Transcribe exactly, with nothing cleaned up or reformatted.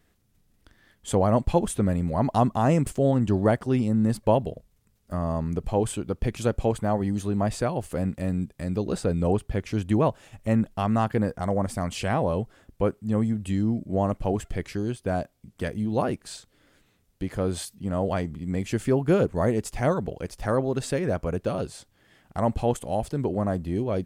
So I don't post them anymore. I'm, I'm I am falling directly in this bubble. Um, the posts, the pictures I post now are usually myself and and and Alyssa, and those pictures do well. And I'm not gonna. I don't want to sound shallow, but you know, you do want to post pictures that get you likes, because you know, I it makes you feel good, right? It's terrible. It's terrible to say that, but it does. I don't post often, but when I do, I